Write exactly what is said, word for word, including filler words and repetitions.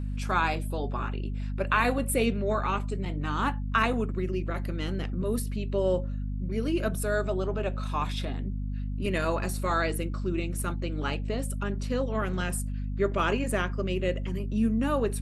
try full body. But I would say more often than not, I would really recommend that most people really observe a little bit of caution, you know, as far as including something like this until or unless your body is acclimated and you know it's